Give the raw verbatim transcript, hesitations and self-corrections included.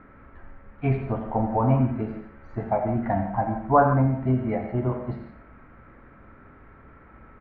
Estos componentes se fabrican habitualmente de acero